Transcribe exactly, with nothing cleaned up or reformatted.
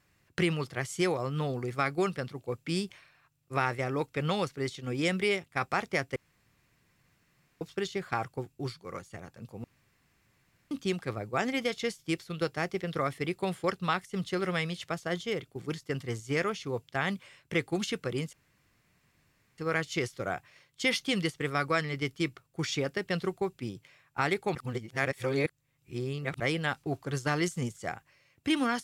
Primul traseu al noului vagon pentru copii va avea loc pe nouăsprezece noiembrie ca parte a optsprezece Harkov-Ușgorod, se arată în comun. În timp că vagoanele de acest tip sunt dotate pentru a oferi confort maxim celor mai mici pasageri, cu vârste între zero și opt ani, precum și părinților acestora. Ce știm despre vagoanele de tip cușetă pentru copii, ale companiei Ucrżaleznița? Primul